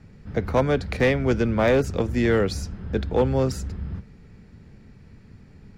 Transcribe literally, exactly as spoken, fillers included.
A comet came within miles of the Earth. It almost